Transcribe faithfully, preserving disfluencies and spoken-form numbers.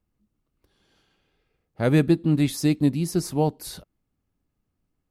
Herr, wir bitten dich, segne dieses Wort